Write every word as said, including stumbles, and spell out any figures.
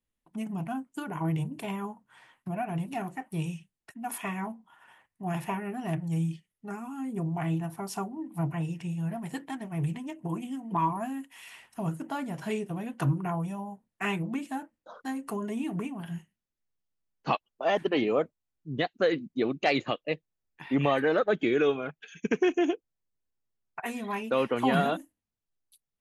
Nhưng mà nó cứ đòi điểm cao, mà nó đòi điểm cao bằng cách gì? Thì nó phao, ngoài phao ra nó làm gì? Nó dùng mày là phao sống, và mày thì người đó mày thích đó là mày bị nó nhắc mũi như con bò á. Xong rồi cứ tới giờ thi tụi bay cứ cụm đầu vô, ai cũng biết hết, tới cô Lý cũng biết mà. Thật ấy, tới đây vụ nhắc tới vụ cay thật ấy, bị mời ra lớp nói chuyện luôn mà. Tại vì mày tôi còn không hiểu. nhớ